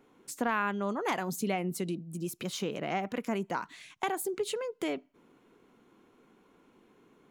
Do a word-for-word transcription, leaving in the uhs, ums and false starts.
strano, non era un silenzio di, di dispiacere, eh, per carità, era semplicemente